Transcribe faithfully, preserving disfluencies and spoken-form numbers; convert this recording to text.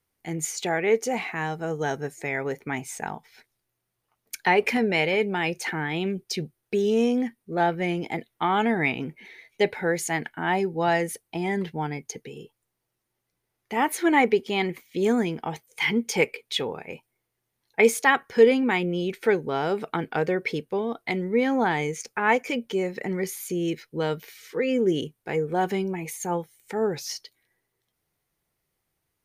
and started to have a love affair with myself. I committed my time to being, loving, and honoring the person I was and wanted to be. That's when I began feeling authentic joy. I stopped putting my need for love on other people and realized I could give and receive love freely by loving myself first.